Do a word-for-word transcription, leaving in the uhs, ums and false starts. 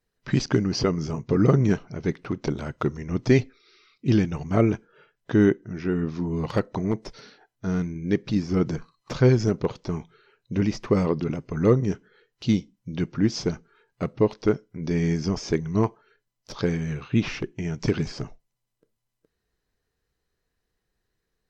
Puisque nous sommes en Pologne avec toute la communauté, il est normal que je vous raconte un épisode très important de l'histoire de la Pologne qui, de plus, apporte des enseignements très riches et intéressants.